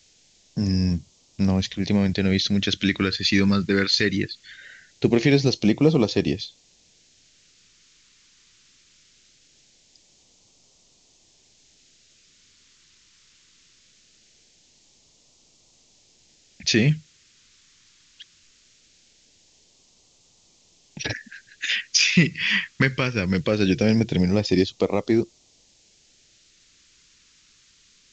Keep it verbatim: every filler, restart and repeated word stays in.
Mm, no, es que últimamente no he visto muchas películas, he sido más de ver series. ¿Tú prefieres las películas o las series? Sí, sí, me pasa, me pasa. Yo también me termino la serie súper rápido.